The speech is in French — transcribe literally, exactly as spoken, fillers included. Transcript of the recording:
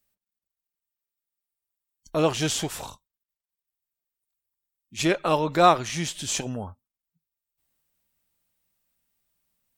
alors je souffre. J'ai un regard juste sur moi.